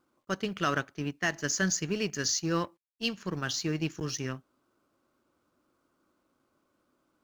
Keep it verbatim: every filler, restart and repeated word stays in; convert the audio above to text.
Pot incloure activitats de sensibilització, informació i difusió.